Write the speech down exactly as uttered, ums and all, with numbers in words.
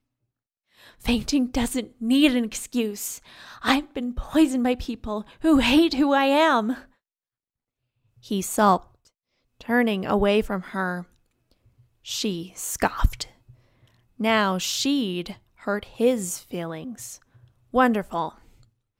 Fainting doesn't need an excuse. I've been poisoned by people who hate who I am. He sulked, turning away from her. She scoffed. Now she'd hurt his feelings. Wonderful.